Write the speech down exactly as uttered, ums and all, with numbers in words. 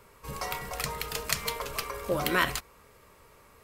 Hårmärk.